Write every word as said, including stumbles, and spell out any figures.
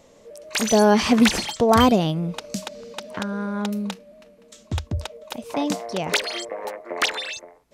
the heavy splatting. Um, I think, yeah.